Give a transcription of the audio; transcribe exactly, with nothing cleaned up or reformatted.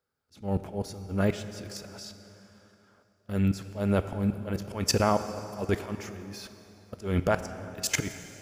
is more important than the nation's success. And when they're point, when it's pointed out that other countries are doing better, it's treated